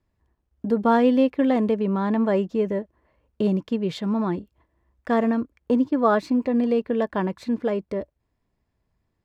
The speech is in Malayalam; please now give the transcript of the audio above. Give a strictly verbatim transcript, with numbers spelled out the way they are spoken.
ദുബായിലേക്കുള്ള എന്റെ വിമാനം വൈകിയത് എനിക്ക് വിഷമമായി , കാരണം എനിക്ക് വാഷിംഗ്ടണിലേക്കുള്ള കണക്ഷൻ ഫ്ലൈറ്റ്